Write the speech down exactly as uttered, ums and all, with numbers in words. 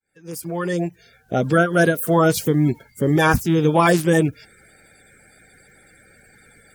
This morning, uh, Brett read it for us from, from Matthew. The wise men